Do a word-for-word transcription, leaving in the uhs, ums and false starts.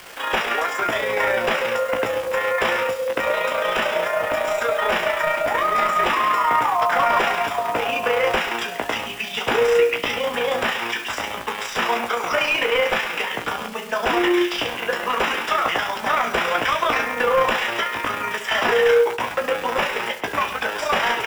Once again, simple and easy. Come on, baby. Turn the T V on, sing it, jam in. To the simple song, the lady got it going on. Shake the booty, turn it on, on. Come on, you know that the groove is hot. We're pumping the boom and let the beat go slide.